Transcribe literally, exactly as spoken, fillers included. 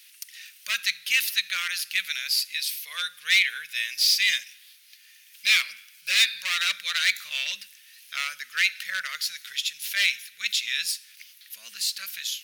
But the gift that God has given us is far greater than sin. Now, that brought up what I called uh, the great paradox of the Christian faith, which is, if all this stuff is